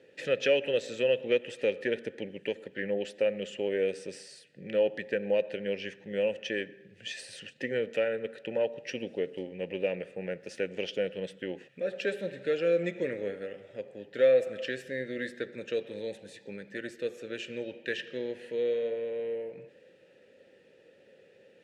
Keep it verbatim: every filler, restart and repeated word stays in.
В началото на сезона, когато стартирахте подготовка при много странни условия с неопитен млад треньор Живко Миланов, че ще се стигне до това като малко чудо, което наблюдаваме в момента след връщането на Стоилов. Аз честно ти кажа, никой не го е вярвал. Ако трябва да сме честни, дори с теб в началото на сезона сме си коментирали, ситуацията беше много тежка в